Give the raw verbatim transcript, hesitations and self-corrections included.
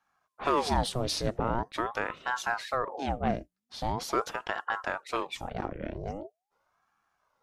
黑色素细胞中的黑色素异位是形成它们的最主要原因。